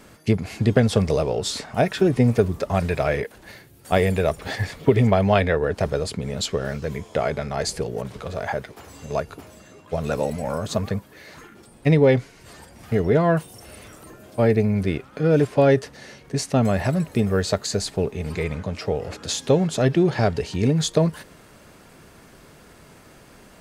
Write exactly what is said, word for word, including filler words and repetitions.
depends on the levels. I actually think that with the Undead I I ended up putting my miner where Tapetas minions were, and then it died, and I still won because I had like one level more or something. Anyway, here we are, fighting the early fight. This time I haven't been very successful in gaining control of the stones. I do have the healing stone.